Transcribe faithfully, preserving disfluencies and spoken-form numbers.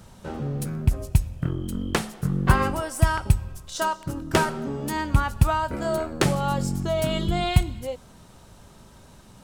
I was out chopping cotton and my brother was failing.